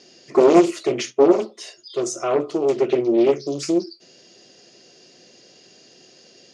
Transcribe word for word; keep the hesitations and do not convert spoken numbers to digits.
Golf den Sport, das Auto oder den Meerbusen?